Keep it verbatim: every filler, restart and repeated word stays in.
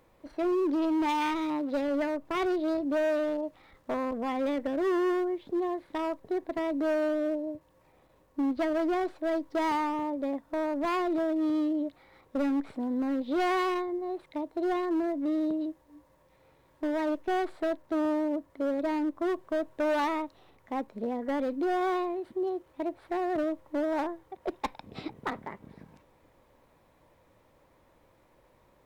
Singime dėjau paržydė, o valia grūšnio saukti pradėjo. Džiaugias vaikelė, o valiui, linksmu nuo žemės, kad rėmuvį. Vaikas sutūpi rankų kutuo, kad prie garbės netarp sarukuo.